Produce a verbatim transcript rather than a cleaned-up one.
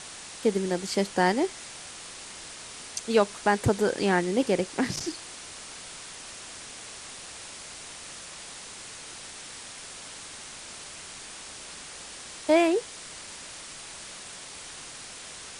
Kedimin adı Şeftali. Yok, ben tadı yani ne gerek var? Hey.